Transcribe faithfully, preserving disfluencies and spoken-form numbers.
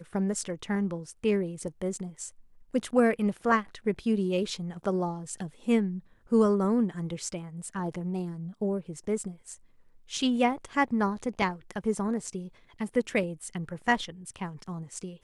from Mister Turnbull's theories of business, which were in flat repudiation of the laws of Him who alone understands either man or his business, she yet had not a doubt of his honesty, as the trades and professions count honesty.